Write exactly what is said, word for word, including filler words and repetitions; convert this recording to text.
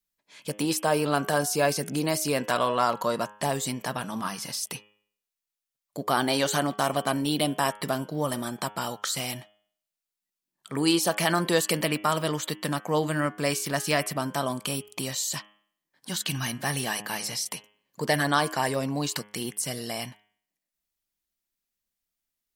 Ja tiistai-illan tanssiaiset Guinnessien talolla alkoivat täysin tavanomaisesti. Kukaan ei osannut arvata niiden päättyvän kuoleman tapaukseen. Louisa Cannon työskenteli palvelustyttönä Grosvenor Placella sijaitsevan talon keittiössä, joskin vain väliaikaisesti, kuten hän aika ajoin muistutti itselleen.